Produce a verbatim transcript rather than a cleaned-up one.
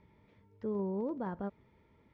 তো বাবা